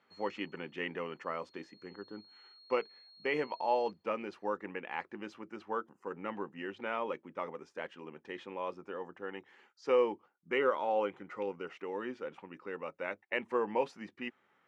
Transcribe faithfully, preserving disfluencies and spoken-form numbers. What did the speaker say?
before she had been a Jane Doe in the trial, Stacey Pinkerton. But they have all done this work and been activists with this work for a number of years now. Like we talk about the statute of limitation laws that they're overturning. So they are all in control of their stories. I just want to be clear about that. And for most of these people,